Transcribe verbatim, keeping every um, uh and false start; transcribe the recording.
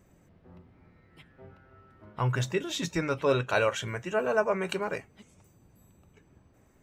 Aunque estoy resistiendo todo el calor, si me tiro a la lava me quemaré.